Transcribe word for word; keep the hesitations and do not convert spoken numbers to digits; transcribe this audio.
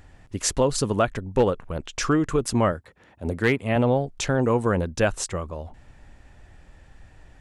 The explosive electric bullet went true to its mark, and the great animal turned over in a death struggle.